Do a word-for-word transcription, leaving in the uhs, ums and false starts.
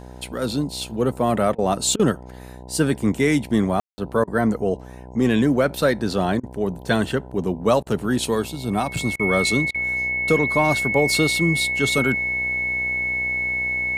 its residents would have found out a lot sooner. Civic Engage, meanwhile, is a program that will mean a new website design for the township with a wealth of resources and options for residents. Total cost for both systems, just under